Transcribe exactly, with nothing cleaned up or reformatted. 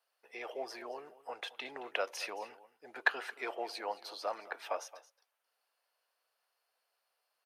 Erosion und Denudation im Begriff Erosion zusammengefasst.